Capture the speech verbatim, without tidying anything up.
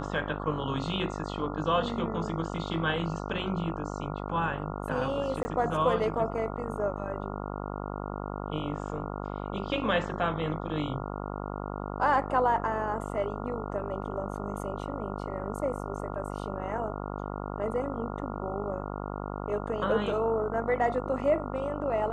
certa cronologia de assistir o episódio, uhum. que eu consigo assistir mais desprendido, assim, tipo, ai, ah, tá, vou assistir esse pode episódio. Escolher qualquer episódio. Isso. E o que mais você tá vendo por aí? Ah, aquela a série You também, que lançou recentemente, né? Eu não sei se você tá assistindo ela, mas é muito boa. Eu tô, eu tô, na verdade, eu tô revendo ela